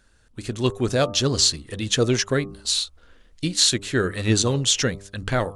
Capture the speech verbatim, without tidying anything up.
We could look without jealousy at each other's greatness, each secure in his own strength and power.